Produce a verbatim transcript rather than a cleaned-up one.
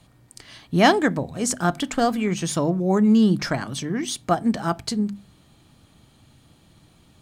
Younger boys, up to twelve years or so, wore knee trousers, buttoned up to